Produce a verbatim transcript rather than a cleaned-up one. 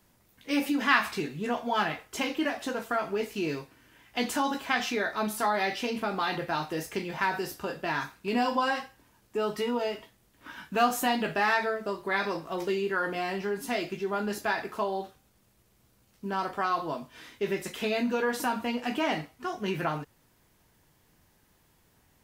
If you have to, you don't want it, take it up to the front with you and tell the cashier, I'm sorry, I changed my mind about this. Can you have this put back? You know what? They'll do it. They'll send a bagger, they'll grab a, a lead or a manager and say, hey, could you run this back to cold? Not a problem. If it's a canned good or something, again, don't leave it on the